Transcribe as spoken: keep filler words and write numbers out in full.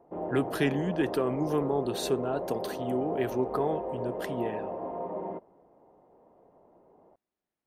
Le prélude est un mouvement de sonate en trio évoquant une prière.